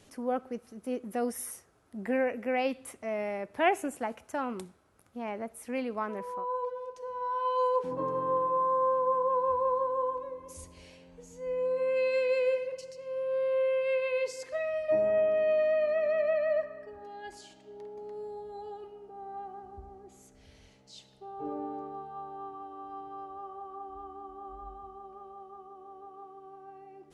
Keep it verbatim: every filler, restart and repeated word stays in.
to work with the, those gr great uh, persons like Tom. Yeah, that's really wonderful.